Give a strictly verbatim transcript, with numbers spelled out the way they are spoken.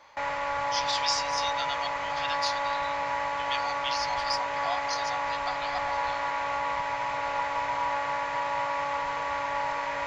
Je suis saisi d'un amendement rédactionnel, numéro mille cent soixante-trois, présenté par le rapporteur.